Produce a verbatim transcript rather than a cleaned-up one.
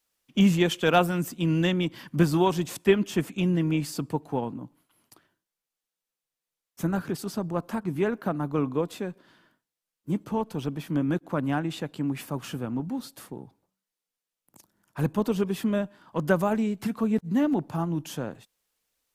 iść jeszcze razem z innymi, by złożyć w tym czy w innym miejscu pokłonu. Cena Chrystusa była tak wielka na Golgocie, nie po to, żebyśmy my kłaniali się jakiemuś fałszywemu bóstwu, ale po to, żebyśmy oddawali tylko jednemu Panu cześć.